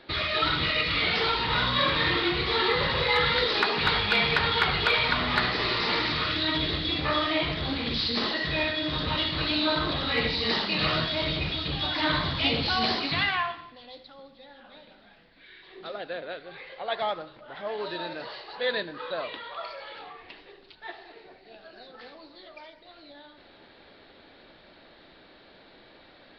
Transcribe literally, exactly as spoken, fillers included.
I like that. that, that. I like all the, the holding and the spinning and stuff.